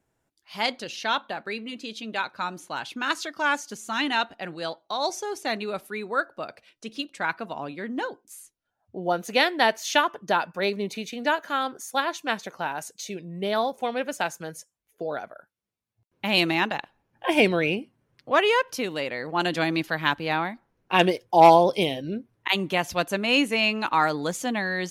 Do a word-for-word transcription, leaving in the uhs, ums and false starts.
Head to shop.bravenewteaching.com slash masterclass to sign up, and we'll also send you a free workbook to keep track of all your notes. Once again, that's shop.bravenewteaching.com slash masterclass to nail formative assessments forever. Hey, Amanda. Hey, Marie. What are you up to later? Want to join me for happy hour? I'm all in. And guess what's amazing? Our listeners